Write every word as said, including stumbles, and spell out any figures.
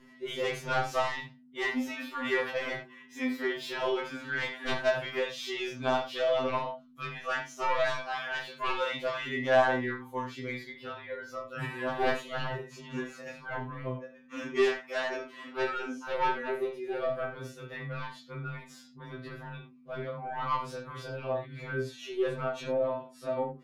The X not signed. Yeah, he seems pretty okay. Seems pretty chill, which is great. Because she's not chill at all. But he's like, so I, I should probably tell you to get out of here before she makes me kill you or something. You know, actually, I didn't see this as my bro. Yeah, kind of. I wonder if they do that on purpose, that they match the nights with a different, like a more opposite person at all, because she is not chill at all. So,